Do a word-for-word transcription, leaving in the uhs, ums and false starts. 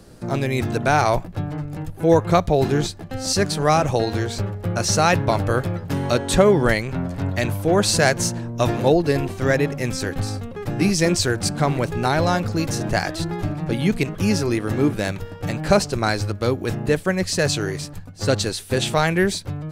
underneath the bow, four cup holders, six rod holders, a side bumper, a tow ring, and four sets of mold-in threaded inserts. These inserts come with nylon cleats attached, but you can easily remove them and customize the boat with different accessories such as fish finders,